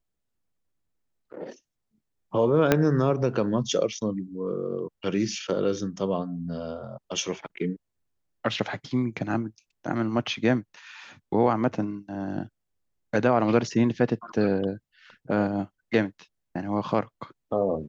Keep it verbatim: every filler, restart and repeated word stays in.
هو بما ان النهارده كان ماتش ارسنال وباريس، فلازم طبعا آه، اشرف حكيمي. أشرف حكيمي كان عامل عامل ماتش جامد. وهو عامة آه، أداؤه على مدار السنين اللي فاتت آه، آه، جامد. يعني هو خارق. اه